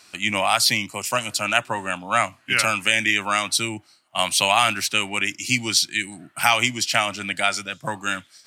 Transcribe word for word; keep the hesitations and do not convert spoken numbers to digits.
You know, I seen Coach Franklin turn that program around. He yeah. turned Vandy around too. Um, so I understood what he, he was, it, how he was challenging the guys at that program